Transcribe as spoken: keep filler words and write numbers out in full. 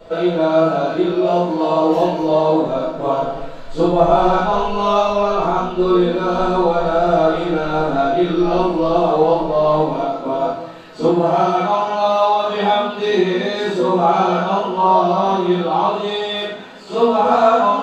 ilaha illallah wallahu akbar subhanallah walhamdulillah wa la ilaha illallah wallahu akbar subhanallah wa bihamdihi subhanallahil azim subhanallah